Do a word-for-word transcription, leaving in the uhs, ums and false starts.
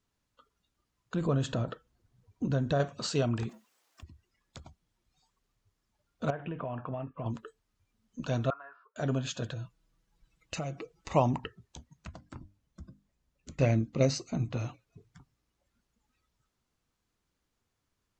Click on Start, then type C M D. Right click on Command Prompt, then run as administrator. Type prompt, then press enter.